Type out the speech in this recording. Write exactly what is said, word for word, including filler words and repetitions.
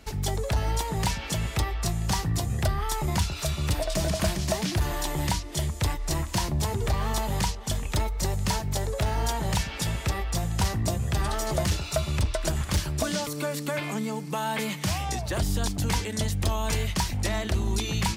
Skirt, skirt on your body. It's just us two in this party. That Louis